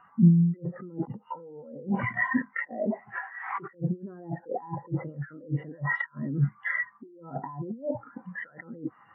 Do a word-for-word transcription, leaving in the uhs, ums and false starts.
this much only could, because we're not actually accessing information this time. We are adding it, so I don't need